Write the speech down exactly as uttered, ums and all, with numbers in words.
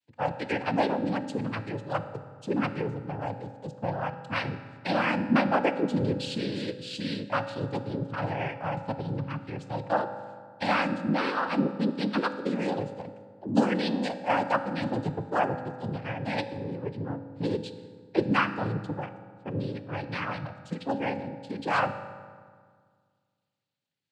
And my mother continued, she, she actually didn't tell her or something after cycle. And now I'm thinking I have to be realistic. Learning uh, documented the qualities in the original page is not going to work for me right now. I have two children and two jobs.